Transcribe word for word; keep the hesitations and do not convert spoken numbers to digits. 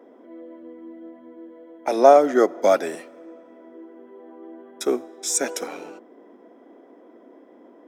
Allow your body to settle.